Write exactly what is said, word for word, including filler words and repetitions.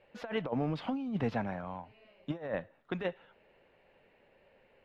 살이 넘으면 성인이 되잖아요. 예. 근데